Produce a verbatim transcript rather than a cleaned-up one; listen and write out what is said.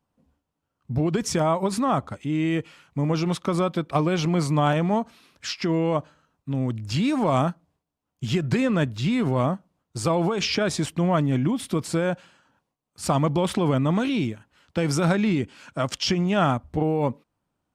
Буде ця ознака. І ми можемо сказати, але ж ми знаємо, що ну, діва, єдина діва за увесь час існування людства – це саме благословенна Марія. Та й взагалі вчення про